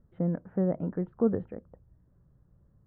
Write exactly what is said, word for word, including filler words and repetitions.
for the Anchorage School District.